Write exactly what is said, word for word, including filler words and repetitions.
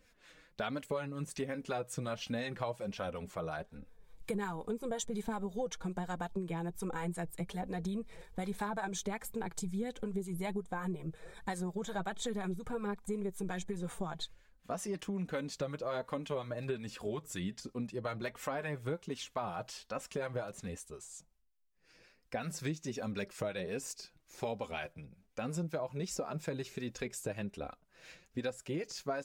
Damit wollen uns die Händler zu einer schnellen Kaufentscheidung verleiten. Genau, und zum Beispiel die Farbe Rot kommt bei Rabatten gerne zum Einsatz, erklärt Nadine, weil die Farbe am stärksten aktiviert und wir sie sehr gut wahrnehmen. Also rote Rabattschilder im Supermarkt sehen wir zum Beispiel sofort. Was ihr tun könnt, damit euer Konto am Ende nicht rot sieht und ihr beim Black Friday wirklich spart, das klären wir als nächstes. Ganz wichtig am Black Friday ist, vorbereiten. Dann sind wir auch nicht so anfällig für die Tricks der Händler. Wie das geht, weiß